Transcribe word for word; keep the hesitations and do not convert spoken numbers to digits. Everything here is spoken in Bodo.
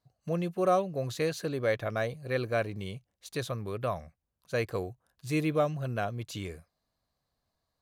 मणिपुराव गंसे सोलिबाय थानाय रेलगारिनि स्टेशनबो दं, जायखौ जिरीबाम होनना मिथियो।